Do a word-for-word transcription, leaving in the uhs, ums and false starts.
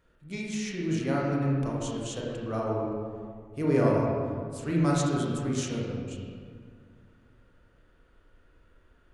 Geese, she was young and impulsive, said to Raoul, "Here we are, three masters and three servants.